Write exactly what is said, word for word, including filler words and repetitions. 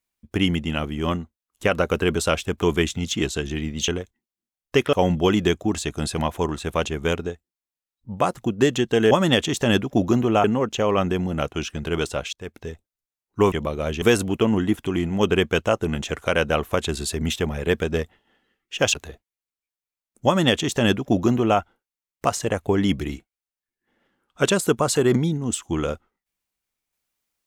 primii din avion, chiar dacă trebuie să aștepte o veșnicie să-și ridicele, teclă ca un bolid de curse când semaforul se face verde, bat cu degetele, oamenii aceștia ne duc cu gândul la în orice au la îndemână atunci când trebuie să aștepte, lovi bagaje, vezi butonul liftului în mod repetat în încercarea de a-l face să se miște mai repede și așa te. Oamenii aceștia ne duc cu gândul la pasărea colibrii. Această pasăre minusculă,